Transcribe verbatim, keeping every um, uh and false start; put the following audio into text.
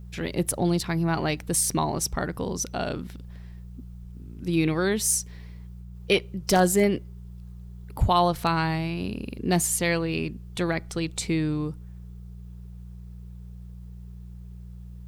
it's only talking about like the smallest particles of the universe, it doesn't qualify necessarily directly to